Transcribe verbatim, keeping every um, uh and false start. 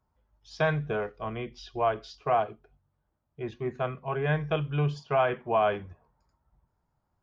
Centered on each white stripe is with an oriental blue stripe wide.